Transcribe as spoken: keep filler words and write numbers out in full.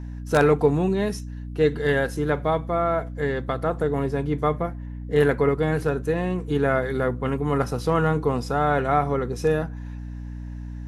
O sea, lo común es que eh, así la papa, eh, patata, como dicen aquí, papa, eh, la colocan en el sartén y la, la ponen como la sazonan con sal, ajo, lo que sea.